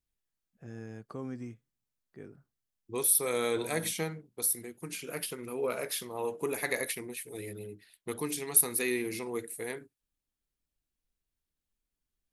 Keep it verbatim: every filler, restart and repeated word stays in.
آه كوميدي كده. بص، آه، دراما. الاكشن، بس ما يكونش الاكشن اللي هو اكشن على كل حاجه اكشن، مش يعني ما يكونش مثلا زي جون ويك، فاهم؟